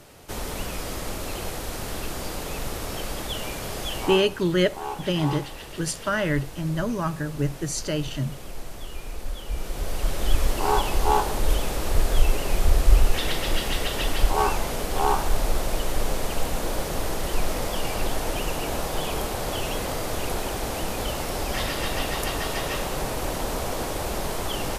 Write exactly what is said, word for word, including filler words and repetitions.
Big Lip Bandit was fired and no longer with the station.